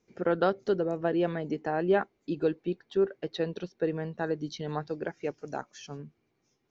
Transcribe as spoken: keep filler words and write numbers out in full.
Prodotto da Bavaria Media Italia, Eagle Picture e Centro Sperimentale di Cinematografia Production.